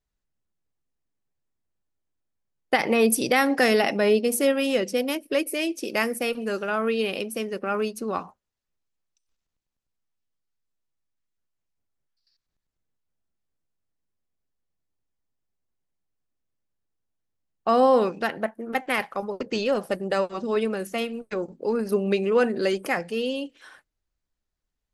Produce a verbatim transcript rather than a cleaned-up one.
Dạo này chị đang cày lại mấy cái series ở trên Netflix ấy, chị đang xem The Glory này, em xem The Glory chưa? Ồ, đoạn bắt bắt nạt có mỗi tí ở phần đầu thôi nhưng mà xem kiểu ôi dùng mình luôn, lấy cả cái